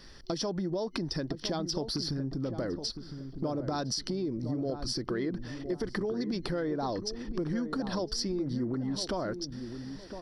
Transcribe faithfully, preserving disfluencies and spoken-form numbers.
I shall be well content if chance helps us into the boat. Not a bad scheme, Eumolpus agreed, if it could only be carried out, but who could help seeing you when you start?